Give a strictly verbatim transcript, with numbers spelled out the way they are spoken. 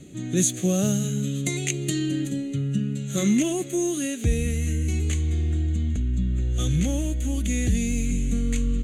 L'espoir, un mot pour rêver, un mot pour guérir.